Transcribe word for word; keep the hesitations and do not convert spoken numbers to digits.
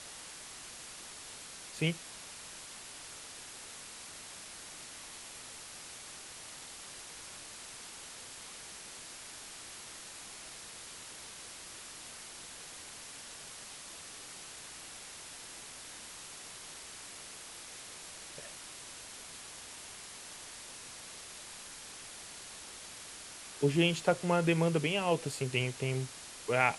Sim. Hoje a gente tá com uma demanda bem alta, assim, tem, tem a,